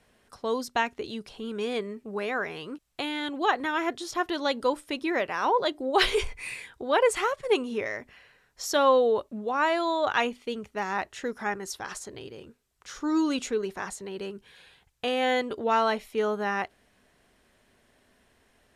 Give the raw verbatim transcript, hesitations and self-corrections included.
clothes back that you came in wearing. And what? Now I just have to like go figure it out? Like what what is happening here? So while I think that true crime is fascinating, truly, truly fascinating, and while I feel that